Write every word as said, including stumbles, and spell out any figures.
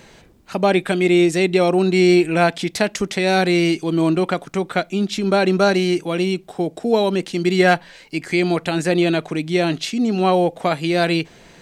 Habari kamili. Zaidi ya Warundi laki tatu tayari wameondoka kutoka nchi mbalimbali walikokuwa wamekimbilia, ikiwemo Tanzania, na kurejea nchini mwao kwa hiari.